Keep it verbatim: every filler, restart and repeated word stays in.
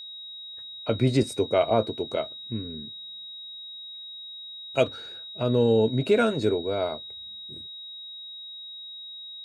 あ、美術とかアートとか。うん。あと、あの、ミケランジェロが、